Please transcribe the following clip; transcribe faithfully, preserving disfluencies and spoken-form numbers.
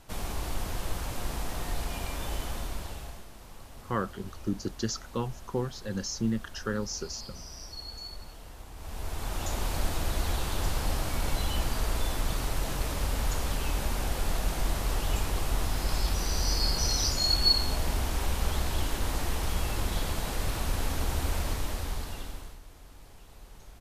The park includes a disc golf course and a scenic trail system.